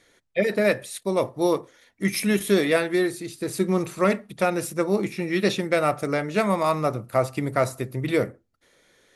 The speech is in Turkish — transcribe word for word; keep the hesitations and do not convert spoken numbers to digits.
Evet, evet, psikolog bu üçlüsü, yani birisi işte Sigmund Freud, bir tanesi de bu, üçüncüyü de şimdi ben hatırlayamayacağım ama anladım. Kas, kimi kastettim biliyorum.